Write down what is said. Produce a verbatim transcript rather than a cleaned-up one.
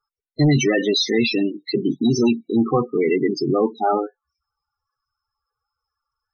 Image registration could be easily incorporated into low-power